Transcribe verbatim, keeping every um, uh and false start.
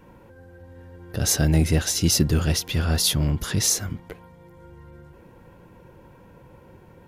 grâce à un exercice de respiration très simple.